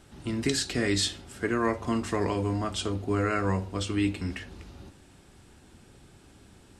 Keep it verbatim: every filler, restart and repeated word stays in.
In this case, federal control over Macho Guerrero was weakened.